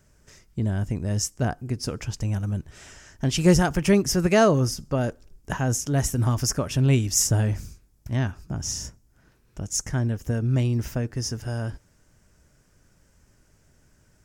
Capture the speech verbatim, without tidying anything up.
You know, I think there's that good sort of trusting element. And she goes out for drinks with the girls, but has less than half a scotch and leaves. So, yeah, that's that's kind of the main focus of her.